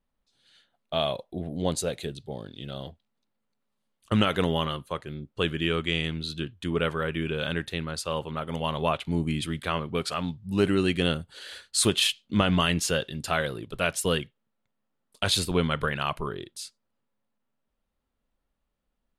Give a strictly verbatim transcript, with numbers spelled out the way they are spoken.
uh, once that kid's born, you know. I'm not going to want to fucking play video games, do, do whatever I do to entertain myself. I'm not going to want to watch movies, read comic books. I'm literally going to switch my mindset entirely. But that's like, that's just the way my brain operates.